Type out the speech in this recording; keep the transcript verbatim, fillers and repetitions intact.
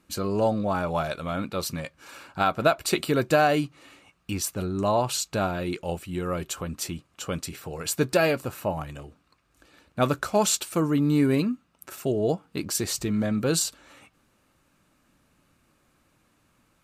It's a long way away at the moment, doesn't it? Uh, but that particular day is the last day of Euro twenty twenty-four. It's the day of the final. Now, the cost for renewing for existing members